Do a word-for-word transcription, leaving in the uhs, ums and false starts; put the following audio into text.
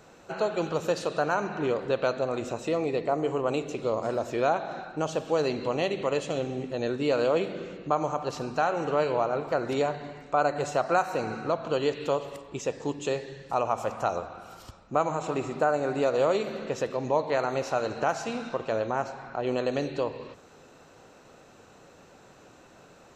que un proceso tan amplio de peatonalización y de cambios urbanísticos en la ciudad no se puede imponer y por eso en, en el día de hoy vamos a presentar un ruego a la alcaldía para que se aplacen los proyectos y se escuche a los afectados. Vamos a solicitar en el día de hoy que se convoque a la mesa del taxi, porque además hay un elemento